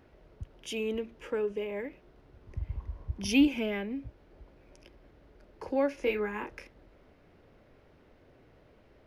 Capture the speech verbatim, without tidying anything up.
Jean Prouvaire, Jehan, Courfeyrac,